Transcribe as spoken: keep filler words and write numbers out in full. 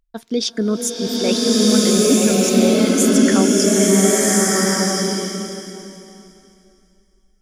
Landwirtschaftlich genutzten Flächen und in Siedlungsnähe ist sie kaum zu finden.